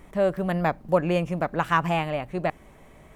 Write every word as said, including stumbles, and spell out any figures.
เธอคือมันแบบบทเรียนคือแบบราคาแพงเลยอะคือแบบ